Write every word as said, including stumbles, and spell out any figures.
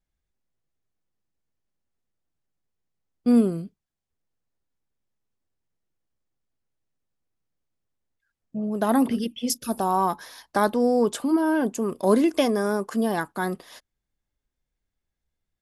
음. 어, 나랑 되게 비슷하다. 나도 정말 좀 어릴 때는 그냥 약간